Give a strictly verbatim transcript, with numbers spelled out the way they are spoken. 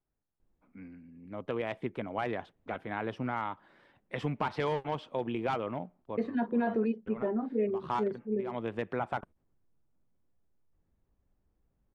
no te voy a decir que no vayas, que al final es una es un paseo obligado, ¿no? Por, es una zona turística, ¿no? Que, bajar, que digamos, desde Plaza